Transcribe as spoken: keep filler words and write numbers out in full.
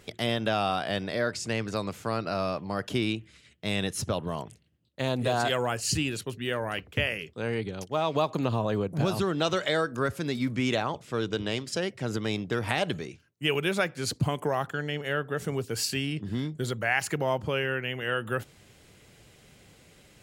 and uh, and Eric's name is on the front uh, marquee, and it's spelled wrong. And yeah, it's uh, E R I C. It's supposed to be E R I K. There you go. Well, welcome to Hollywood, pal. Was there another Eric Griffin that you beat out for the namesake? Because, I mean, there had to be. Yeah, well, there's like this punk rocker named Eric Griffin with a C. Mm-hmm. There's a basketball player named Eric Griffin.